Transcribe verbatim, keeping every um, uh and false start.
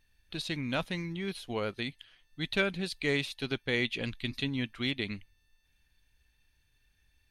Noticing nothing newsworthy, we turned his gaze to the page and continued reading.